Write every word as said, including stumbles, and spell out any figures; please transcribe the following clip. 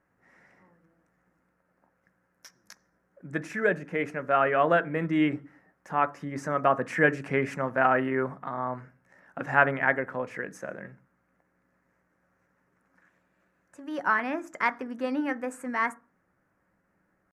The true educational value, I'll let Mindy talk to you some about the true educational value um, of having agriculture at Southern. To be honest, at the beginning of this semester,